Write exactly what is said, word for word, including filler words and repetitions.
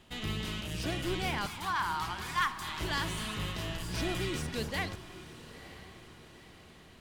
Je voulais avoir la classe. Je risque d'être